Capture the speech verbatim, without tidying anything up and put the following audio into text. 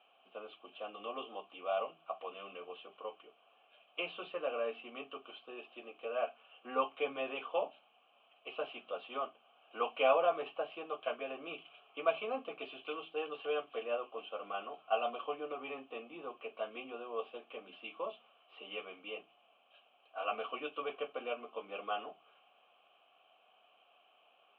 están escuchando, no los motivaron a poner un negocio propio. Eso es el agradecimiento que ustedes tienen que dar. Lo que me dejó esa situación, lo que ahora me está haciendo cambiar en mí. Imagínate que si ustedes, ustedes no se hubieran peleado con su hermano, a lo mejor yo no hubiera entendido que también yo debo hacer que mis hijos se lleven bien. A lo mejor yo tuve que pelearme con mi hermano